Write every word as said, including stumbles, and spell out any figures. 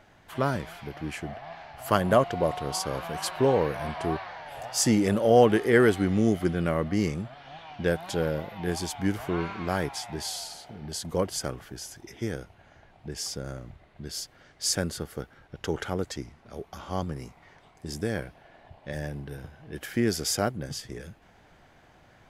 life, that we should find out about ourselves, explore, and to see in all the areas we move within our being that uh, there's this beautiful light, this this God self is here, this uh, this sense of a, a totality, a, a harmony is there, and uh, it feels a sadness here.